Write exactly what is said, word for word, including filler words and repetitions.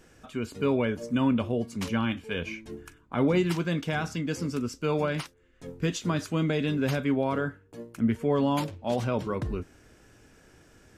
to a spillway that's known to hold some giant fish. I waded within casting distance of the spillway, pitched my swim bait into the heavy water, and before long, all hell broke loose.